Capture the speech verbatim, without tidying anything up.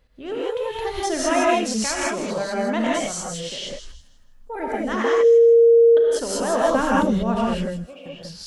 You tend to survive scoundrels are a menace on this ship. More than that, it's a well-found water.